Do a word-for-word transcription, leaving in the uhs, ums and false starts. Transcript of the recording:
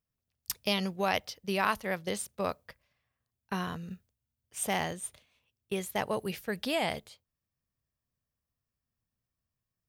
And what the author of this book um, says is that what we forget